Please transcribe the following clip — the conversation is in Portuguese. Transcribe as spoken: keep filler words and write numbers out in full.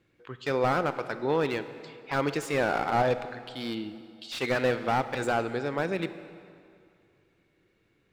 Porque lá na Patagônia, realmente assim, a, a época que, que chega a nevar pesado mesmo é mais ali